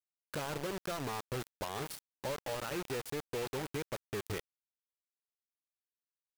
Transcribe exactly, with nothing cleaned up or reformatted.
Carbon کا ماخذ بانس اور اورائی جیسے پودوں کے پتے تھے۔